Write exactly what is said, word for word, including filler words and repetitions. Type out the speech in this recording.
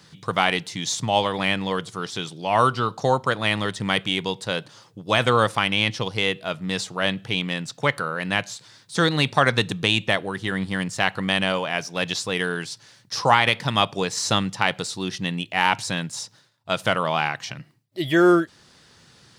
provided to smaller landlords versus larger corporate landlords who might be able to weather a financial hit of missed rent payments quicker. And that's certainly part of the debate that we're hearing here in Sacramento as legislators try to come up with some type of solution in the absence of federal action. You're